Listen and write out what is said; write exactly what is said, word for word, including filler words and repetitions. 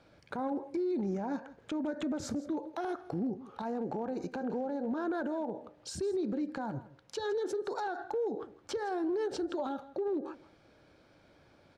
Kau ini ya, coba-coba sentuh aku. Ayam goreng, ikan goreng mana dong? Sini berikan. Jangan sentuh aku. Jangan sentuh aku.